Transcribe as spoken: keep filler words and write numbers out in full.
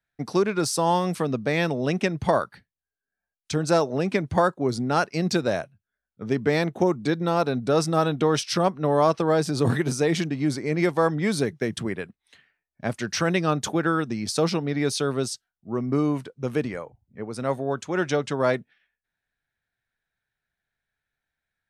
included a song from the band Linkin Park. Turns out Linkin Park was not into that. The band, quote, did not and does not endorse Trump nor authorize his organization to use any of our music, they tweeted. After trending on Twitter, the social media service removed the video. It was an overworked Twitter joke to write,